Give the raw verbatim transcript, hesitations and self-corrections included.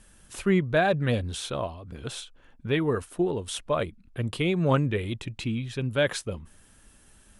Three bad men saw this. They were full of spite, and came one day to tease and vex them.